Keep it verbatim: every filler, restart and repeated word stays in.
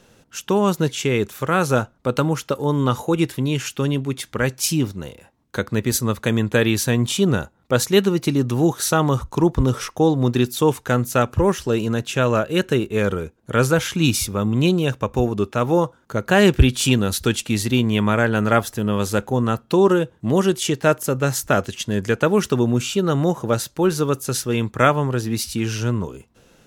Что означает фраза «потому что он находит в ней что-нибудь противное»? Как написано в комментарии Санчина, последователи двух самых крупных школ мудрецов конца прошлой и начала этой эры разошлись во мнениях по поводу того, какая причина с точки зрения морально-нравственного закона Торы может считаться достаточной для того, чтобы мужчина мог воспользоваться своим правом развестись с женой.